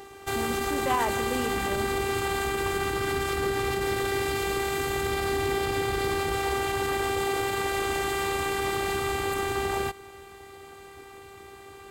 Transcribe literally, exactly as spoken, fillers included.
It was too bad to leave you.